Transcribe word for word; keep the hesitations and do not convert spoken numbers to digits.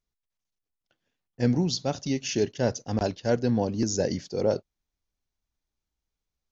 امروز وقتی یک شرکت عملکرد مالی ضعیف دارد